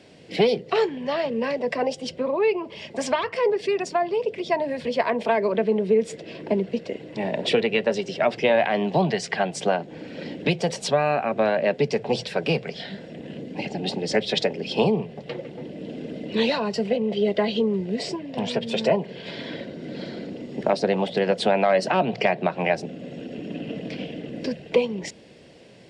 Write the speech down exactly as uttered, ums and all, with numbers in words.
Befehl. Oh nein, nein, da kann ich dich beruhigen. Das war kein Befehl, das war lediglich eine höfliche Anfrage oder, wenn du willst, eine Bitte. Ja, entschuldige, dass ich dich aufkläre. Ein Bundeskanzler bittet zwar, aber er bittet nicht vergeblich. Ja, da müssen wir selbstverständlich hin. Na ja, also wenn wir dahin müssen... Dann... Selbstverständlich. Und außerdem musst du dir dazu ein neues Abendkleid machen lassen. Du denkst...